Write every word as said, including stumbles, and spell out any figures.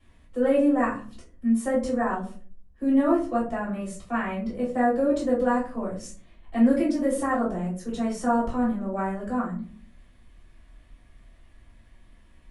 The lady laughed, and said to Ralph, "Who knoweth what thou mayst find, if thou go to the black horse, and look into the saddlebags which I saw upon him a while agone?"